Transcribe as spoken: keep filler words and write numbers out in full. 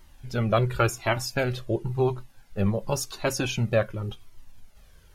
Sie liegt im Landkreis Hersfeld-Rotenburg im osthessischen Bergland.